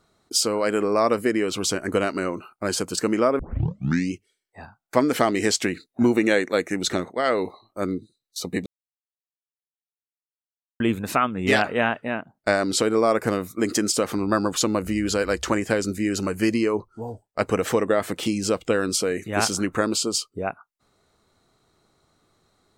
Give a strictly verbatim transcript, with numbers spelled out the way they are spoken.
So I did a lot of videos where saying, I'm going out my own. And I said, there's going to be a lot of me yeah. from the family history moving out. Like, it was kind of, wow. And some people. Leaving the family. Yeah, yeah, yeah. yeah. Um, so I did a lot of kind of LinkedIn stuff. And remember some of my views, I had like twenty thousand views on my video. Whoa. I put a photograph of Keys up there and say, yeah. this is new premises. Yeah.